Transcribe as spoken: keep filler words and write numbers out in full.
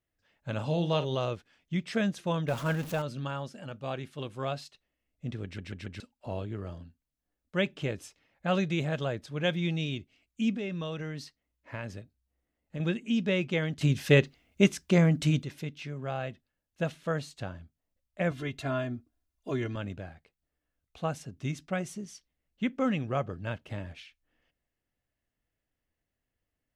and a whole lot of love, you transformed one hundred thousand miles and a body full of rust into a dr- all your own. Brake kits, L E D headlights, whatever you need, eBay Motors has it. And with eBay Guaranteed Fit, it's guaranteed to fit your ride the first time, every time, or your money back. Plus, at these prices, you're burning rubber, not cash.